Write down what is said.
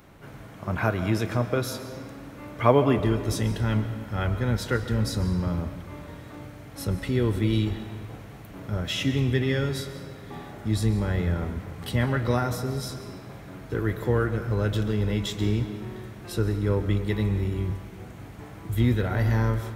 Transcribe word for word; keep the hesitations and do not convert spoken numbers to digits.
on how to use a compass. Probably do at the same time. I'm gonna start doing some uh, some P O V uh, shooting videos using my um, camera glasses that record allegedly in H D, so that you'll be getting the view that I have